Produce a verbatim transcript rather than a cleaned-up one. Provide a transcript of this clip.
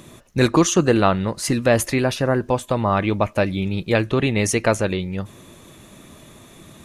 Nel corso dell'anno Silvestri lascerà il posto a Mario Battaglini e al torinese Casalegno.